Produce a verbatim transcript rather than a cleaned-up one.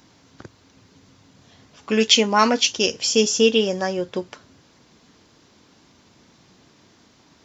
включи мамочки все серии на ютуб